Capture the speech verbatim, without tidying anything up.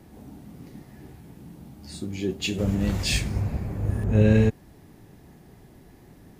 subjetivamente. É...